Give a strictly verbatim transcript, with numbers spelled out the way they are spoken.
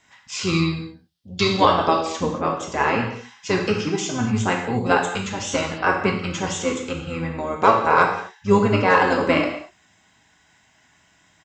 to do what I'm about to talk about today. So if you are someone who's like, oh, that's interesting, I've been interested in hearing more about that, you're going to get a little bit